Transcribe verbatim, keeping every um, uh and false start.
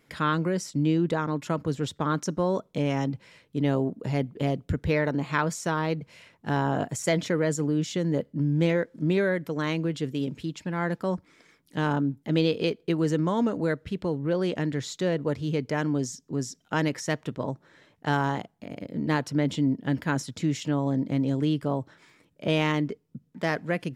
Congress knew Donald Trump was responsible and, you know, had had prepared on the House side uh, a censure resolution that mir- mirrored the language of the impeachment article. Um, I mean, it it was a moment where people really understood what he had done was was unacceptable, uh, not to mention unconstitutional and, and illegal. And that rec-